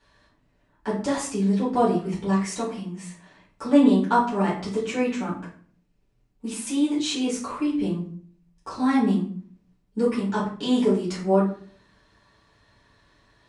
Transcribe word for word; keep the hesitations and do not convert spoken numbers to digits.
A dusty little body with black stockings, clinging upright to the tree trunk. We see that she is creeping, climbing, looking up eagerly toward